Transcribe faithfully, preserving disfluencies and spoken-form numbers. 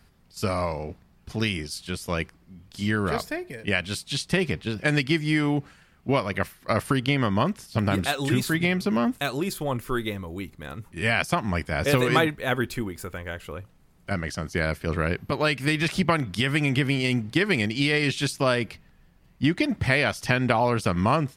So please, just like gear just up. Just take it. Yeah, just just take it. Just and they give you what, like a, a free game a month? Sometimes yeah, two least, free games a month. At least one free game a week, man. Yeah, something like that. It, so it, it might every two weeks, I think. Actually, that makes sense. Yeah, it feels right. But like they just keep on giving and giving and giving, and E A is just like, you can pay us ten dollars a month